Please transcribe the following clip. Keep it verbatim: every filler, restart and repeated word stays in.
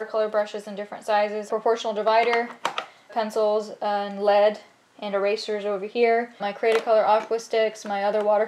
color brushes in different sizes, proportional divider, pencils and lead, and erasers over here, my Create-A-Color aqua sticks, my other water